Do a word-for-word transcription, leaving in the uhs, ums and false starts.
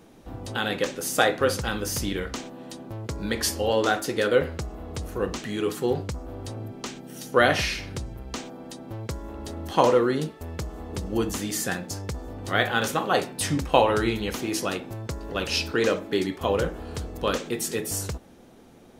and I get the cypress and the cedar. Mixed all that together for a beautiful, fresh, powdery, woodsy scent. Right? And it's not like too powdery in your face, like like straight up baby powder, but it's it's